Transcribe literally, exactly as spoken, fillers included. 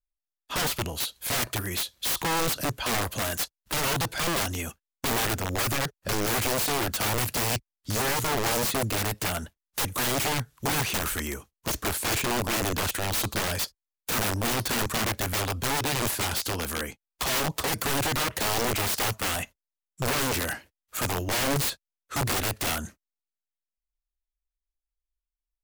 Hospitals, factories, schools, and power plants, they all depend on you. No matter the weather, emergency, or time of day, you're the ones who get it done. At Grainger, we're here for you with professional-grade industrial supplies, providing real-time product availability and fast delivery. Call click grainger dot com or just stop by. Grainger, for the ones who get it done.